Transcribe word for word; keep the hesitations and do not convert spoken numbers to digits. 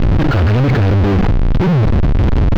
കടലിൽ കയറുമ്പോൾ